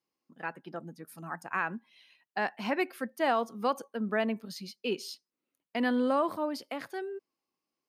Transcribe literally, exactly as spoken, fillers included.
raad ik je dat natuurlijk van harte aan, uh, heb ik verteld wat een branding precies is. En een logo is echt een